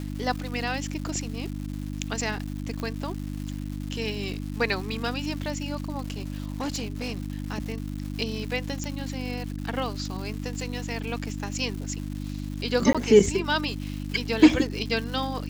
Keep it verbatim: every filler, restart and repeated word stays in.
la primera vez que cociné, o sea, te cuento que, bueno, mi mami siempre ha sido como que, oye, ven, aten- eh, ven te enseño a hacer arroz o ven te enseño a hacer lo que está haciendo, ¿sí? Y yo como que, Sí, sí, sí. mami, y yo le pre- y yo no,